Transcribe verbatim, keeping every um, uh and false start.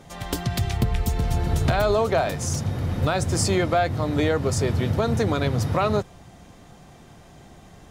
Hello guys, nice to see you back on the Airbus A three twenty. My name is Pranas.